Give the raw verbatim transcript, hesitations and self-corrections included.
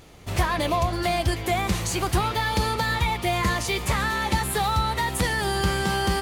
金も巡って仕事が生まれて明日が育つ